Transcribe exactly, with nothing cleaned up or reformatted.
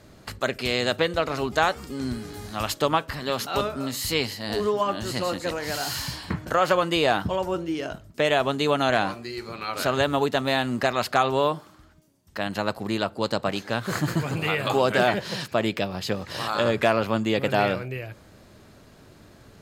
Perquè depèn del resultat, a l'estómac allò es pot... Uh, sí, un o altre sí, se'l sí, carregarà. Sí. Rosa, bon dia. Hola, bon dia. Pere, bon dia, bona hora. Bon dia, bona hora. Saludem avui també en Carles Calvo, que ens ha de cobrir la quota perica. Bon dia. Quota perica, va, això. Eh, Carles, bon dia, bon què tal? Bon dia, bon dia.